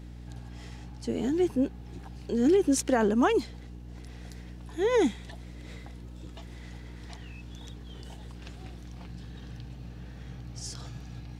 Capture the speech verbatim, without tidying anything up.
Du er en liten, du er en liten sprellemann. Hmm.